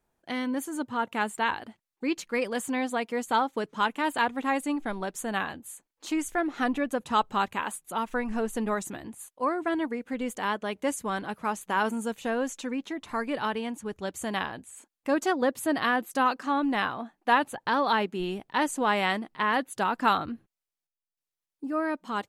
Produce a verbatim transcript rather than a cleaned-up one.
And this is a podcast ad. Reach great listeners like yourself with podcast advertising from Libsyn Ads. Choose from hundreds of top podcasts offering host endorsements, or run a reproduced ad like this one across thousands of shows to reach your target audience with Libsyn Ads. Go to libsyn ads dot com now. That's L I B S Y N ads dot com. You're a podcast